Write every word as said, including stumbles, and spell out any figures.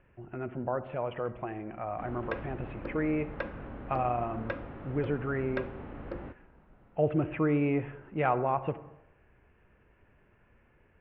And then from Bard's Tale, I started playing, uh, I remember Fantasy three, um, Wizardry, Ultima three, yeah, lots of